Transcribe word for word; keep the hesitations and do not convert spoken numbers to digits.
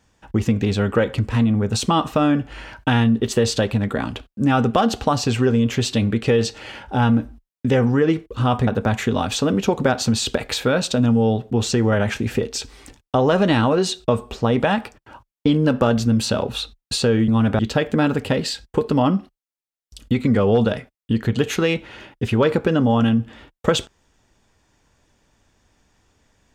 We think these are a great companion with a smartphone, and it's their stake in the ground. Now, the Buds Plus is really interesting because um, they're really harping at the battery life. So let me talk about some specs first, and then we'll we'll see where it actually fits. eleven hours of playback in the buds themselves. So you're on about, you take them out of the case, put them on, you can go all day. You could literally, if you wake up in the morning, press